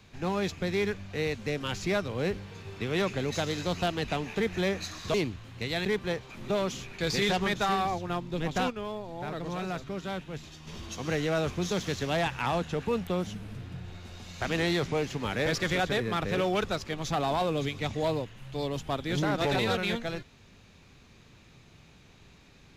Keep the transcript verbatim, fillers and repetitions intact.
No es pedir eh, demasiado, ¿eh? Digo yo que Luca Vildoza meta un triple, dos, que ya en el triple, dos, que si meta una dos meta, más uno, o tal como van las cosas, pues hombre, lleva dos puntos, que se vaya a ocho puntos. También ellos pueden sumar, ¿eh? Es que fíjate, es Marcelo Huertas, que hemos alabado lo bien que ha jugado todos los partidos, no ha tenido ni un...